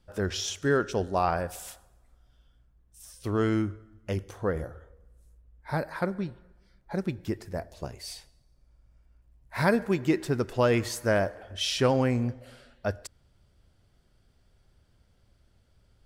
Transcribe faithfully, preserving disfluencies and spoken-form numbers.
their spiritual life through a prayer. How, how do we, how did we get to that place? How did we get to the place that showing a